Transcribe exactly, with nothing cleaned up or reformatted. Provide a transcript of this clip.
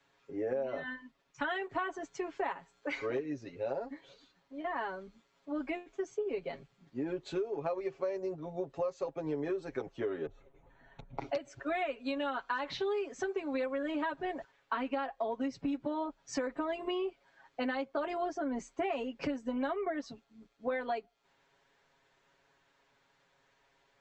Yeah. And time passes too fast. Crazy, huh? Yeah. Well, good to see you again. You too. How are you finding Google Plus helping your music? I'm curious. It's great. You know, actually, something weird really happened. I got all these people circling me, and I thought it was a mistake because the numbers were like